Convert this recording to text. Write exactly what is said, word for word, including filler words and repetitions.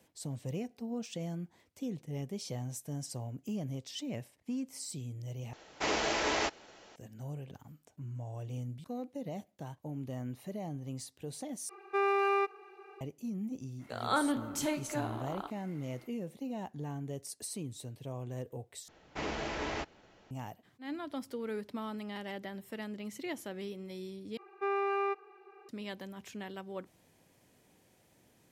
som för ett år sedan tillträdde tjänsten som enhetschef vid Syner i Norrland. Malin ska berätta om den förändringsprocess är inne i just nu, i samverkan med övriga landets syncentraler och synningar. En av de stora utmaningarna är den förändringsresa vi är inne i med den nationella vård